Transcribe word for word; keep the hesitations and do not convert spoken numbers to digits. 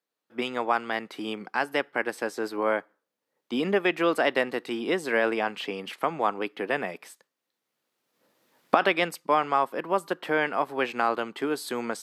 being a one-man team as their predecessors were, the individual's identity is rarely unchanged from one week to the next. But against Bournemouth, it was the turn of Wijnaldum to assume a